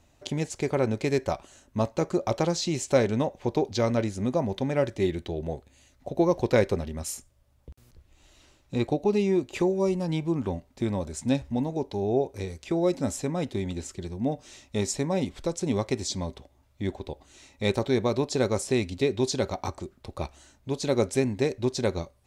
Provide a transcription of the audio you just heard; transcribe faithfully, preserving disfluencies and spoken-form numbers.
決めつけから抜け出た全く新しいスタイルのフォトジャーナリズムが求められていると思う。ここが答えとなります。えー、ここでいう狭隘な二分論というのはですね、物事を、えー、狭隘というのは狭いという意味ですけれども、えー、狭いふたつに分けてしまうということ。えー、例えばどちらが正義でどちらが悪とか、どちらが善でどちらが